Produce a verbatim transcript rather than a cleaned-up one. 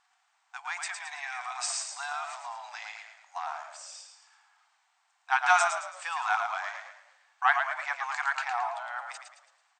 that way too many of us live lonely lives. Now, it doesn't feel that way, right? We begin to look at our calendar, we